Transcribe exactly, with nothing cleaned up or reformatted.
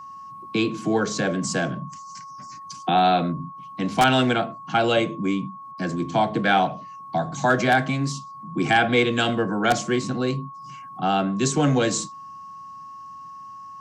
eight four seven seven. Um, and finally, I'm going to highlight, we, as we talked about, our carjackings. We have made a number of arrests recently. Um, this one was